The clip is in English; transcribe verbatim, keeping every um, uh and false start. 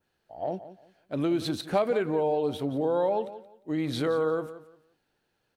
and Lewis's coveted role as the world reserve